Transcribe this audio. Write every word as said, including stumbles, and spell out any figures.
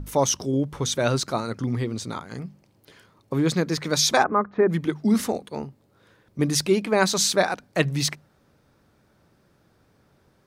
for at skrue på sværhedsgraden af Gloomhaven-scenarier, ikke? Og vi var sådan, at det skal være svært nok til, at vi bliver udfordret, men det skal ikke være så svært, at vi skal